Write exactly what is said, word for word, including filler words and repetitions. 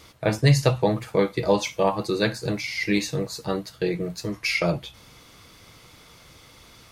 Als nächster Punkt folgt die Aussprache zu sechs Entschließungsanträgen zum Tschad.